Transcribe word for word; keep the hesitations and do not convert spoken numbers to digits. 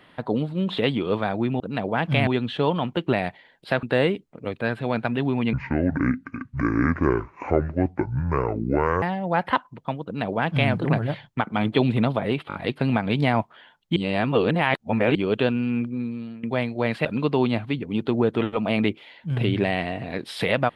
cũng sẽ dựa vào quy mô tỉnh nào quá Ừ. cao dân số, nó không tức là sao kinh tế rồi ta sẽ quan tâm đến quy mô dân số để để là không có tỉnh nào quá quá, quá thấp, không có tỉnh nào quá Ừ, cao, tức đúng là rồi đó. mặt bằng chung thì nó phải phải cân bằng với nhau. Ví dụ như bữa nay ai bọn mẹ dựa trên quan quan sát tỉnh của tôi nha, ví dụ như tôi quê tôi Long An đi, Ừ. thì là sẽ bao